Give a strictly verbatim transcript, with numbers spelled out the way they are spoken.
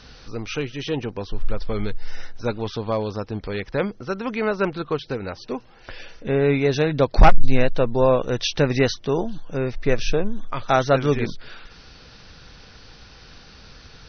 Razem sześćdziesięciu posłów Platformy zagłosowało za tym projektem, za drugim razem tylko czternastu. Jeżeli dokładnie, to było czterdziestu w pierwszym, Ach, a za drugim...